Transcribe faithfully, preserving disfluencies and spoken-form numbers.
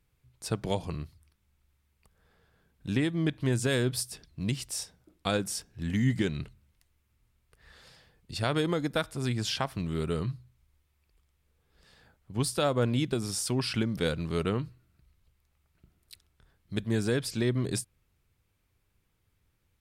zerbrochen. Leben mit mir selbst, nichts als Lügen. Ich habe immer gedacht, dass ich es schaffen würde, wusste aber nie, dass es so schlimm werden würde. Mit mir selbst leben ist